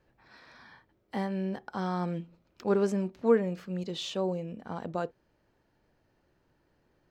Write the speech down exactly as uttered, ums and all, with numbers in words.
And um, what was important for me to show in uh, about